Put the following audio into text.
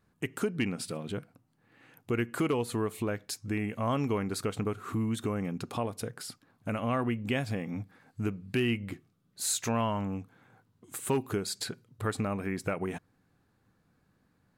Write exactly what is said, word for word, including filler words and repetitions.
It could be nostalgia, but it could also reflect the ongoing discussion about who's going into politics. And are we getting the big, strong, focused personalities that we have?